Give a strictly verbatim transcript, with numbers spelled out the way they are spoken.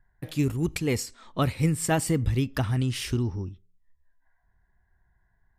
की रूथलेस और हिंसा से भरी कहानी शुरू हुई।